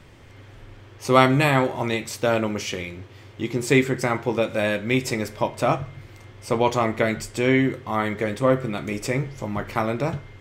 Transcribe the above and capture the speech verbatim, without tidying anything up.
So I'm now on the external machine. You can see, for example, that the meeting has popped up. So what I'm going to do, I'm going to open that meeting from my calendar.